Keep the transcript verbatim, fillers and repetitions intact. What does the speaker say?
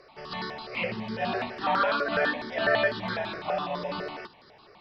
In the